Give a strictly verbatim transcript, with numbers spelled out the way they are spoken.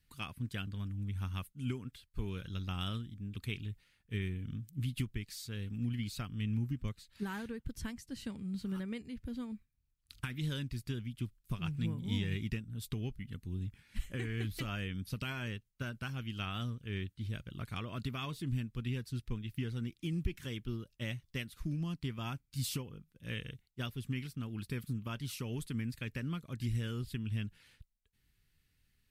fotografen, de andre var nogen, vi har haft lånt på, eller lejet i den lokale øh, Videobix, øh, muligvis sammen med en Moviebox. Lejede du ikke på tankstationen som en almindelig person? Nej, vi havde en decideret videoforretning wow. i, i den store by, jeg boede i. øh, så øh, så der, der, der har vi lejet øh, de her Walter Carlo. Og det var jo simpelthen på det her tidspunkt i firserne indbegrebet af dansk humor. Det var de sjove... Øh, Jarl Friis Mikkelsen og Ole Steffensen var de sjoveste mennesker i Danmark, og de havde simpelthen